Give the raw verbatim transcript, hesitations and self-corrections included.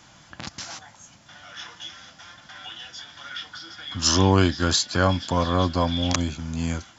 джой гостям пора домой нет